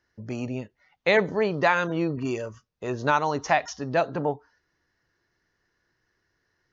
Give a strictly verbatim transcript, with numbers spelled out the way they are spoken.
obedient. Every dime you give is not only tax deductible,